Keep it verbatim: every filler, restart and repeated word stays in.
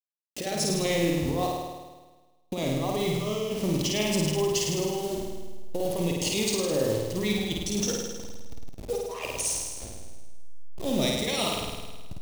Castlemaine, Robbie Hood from the Jams and George Hill, all from the Kings for a three-week team trip. What? Oh my god.